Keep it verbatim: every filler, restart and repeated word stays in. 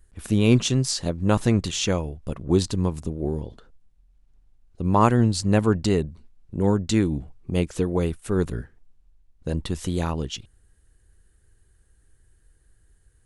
if the ancients have nothing to show but wisdom of the world, the moderns never did nor do make their way further than to theology.